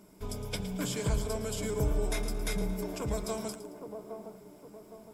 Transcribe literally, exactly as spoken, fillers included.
ماشي هجرة ماشي روبو.